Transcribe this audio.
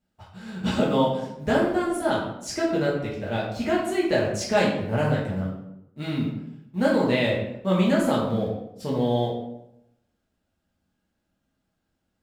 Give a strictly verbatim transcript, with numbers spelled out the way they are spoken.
あの、だんだんさ、近くなってきたら、気が付いたら近いってならないかな。うん。なので、ま、皆さんも、その